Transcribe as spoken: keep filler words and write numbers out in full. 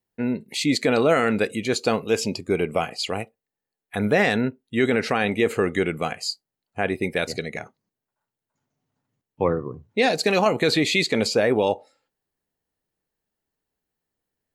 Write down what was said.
And she's going to learn that you just don't listen to good advice, right? And then you're going to try and give her good advice. How do you think that's yeah. going to go? Horribly. Yeah, it's going to go horribly because she's going to say, well,